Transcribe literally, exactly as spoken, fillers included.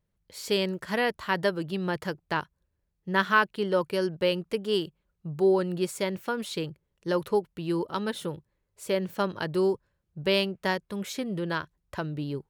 ꯁꯦꯟ ꯈꯔ ꯊꯥꯗꯕꯒꯤ ꯃꯊꯛꯇ, ꯅꯍꯥꯛꯀꯤ ꯂꯣꯀꯦꯜ ꯕꯦꯡꯛꯇꯒꯤ ꯕꯣꯟꯗꯒꯤ ꯁꯦꯟꯐꯝꯁꯤꯡ ꯂꯧꯊꯣꯛꯄꯤꯌꯨ ꯑꯃꯁꯨꯡ ꯁꯦꯟꯐꯝ ꯑꯗꯨ ꯕꯦꯡꯛꯇ ꯇꯨꯡꯁꯤꯟꯗꯨꯅ ꯊꯝꯕꯤꯌꯨ꯫